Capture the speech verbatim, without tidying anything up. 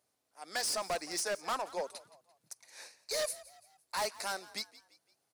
I met somebody. He said, man of God, if I can be